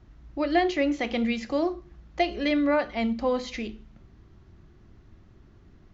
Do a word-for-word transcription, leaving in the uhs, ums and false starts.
Woodlands Ring Secondary School Teck Lim Road and Toh Street